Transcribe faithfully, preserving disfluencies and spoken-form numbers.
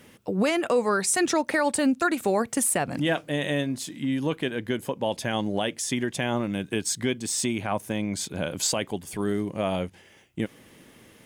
A win over Central Carrollton, thirty-four to seven. Yeah, and you look at a good football town like Cedartown, and it's good to see how things have cycled through. Uh, you know,